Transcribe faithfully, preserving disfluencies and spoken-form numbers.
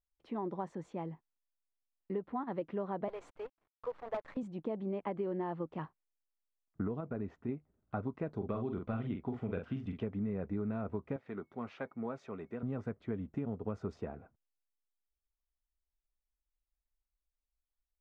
Tu en droit social. Le point avec Laura Balesté, cofondatrice du cabinet Adeona Avocats. Laura Balesté, avocate au barreau de Paris et cofondatrice du cabinet Adeona Avocats, fait le point chaque mois sur les dernières actualités en droit social.